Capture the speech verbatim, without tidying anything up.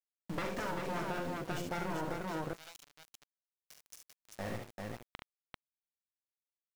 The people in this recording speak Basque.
baita hogeita esparru horren horren